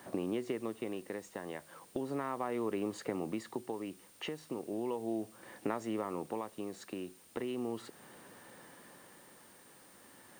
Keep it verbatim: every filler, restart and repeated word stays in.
Nezjednotení kresťania uznávajú rímskemu biskupovi čestnú úlohu, nazývanú po latinsky primus